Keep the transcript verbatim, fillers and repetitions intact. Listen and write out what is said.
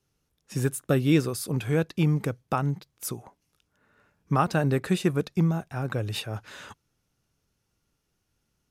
Sie sitzt bei Jesus und hört ihm gebannt zu. Martha in der Küche wird immer ärgerlicher.